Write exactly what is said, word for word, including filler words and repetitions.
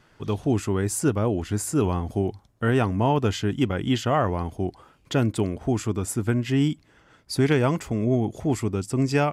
的户数为四百五十四万户，而养猫的是一百一十二万户，占总户数的四分之一。随着养宠物户数的增加，